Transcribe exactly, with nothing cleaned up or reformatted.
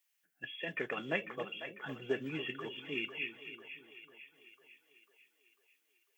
centered on nightclubs and the musical stage.